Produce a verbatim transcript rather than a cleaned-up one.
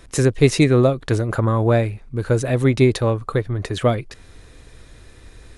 'Tis a pity the luck doesn't come our way, because every detail of equipment is right.